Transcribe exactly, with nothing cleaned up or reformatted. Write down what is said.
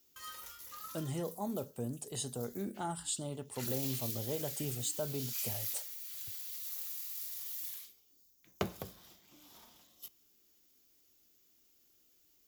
Een heel ander punt is het door u aangesneden probleem van de relatieve stabiliteit.